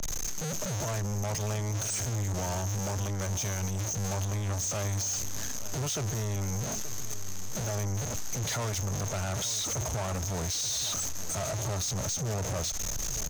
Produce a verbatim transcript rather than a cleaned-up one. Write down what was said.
by modelling who you are, modelling that journey, modelling your faith, also being that encouragement that perhaps acquired a voice, uh, a person, a smaller person.